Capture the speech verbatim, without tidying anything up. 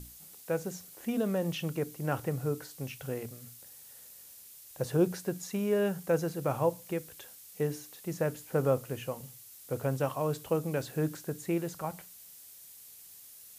dass es viele Menschen gibt, die nach dem Höchsten streben. Das höchste Ziel, das es überhaupt gibt, ist die Selbstverwirklichung. Wir können es auch ausdrücken, das höchste Ziel ist Gott.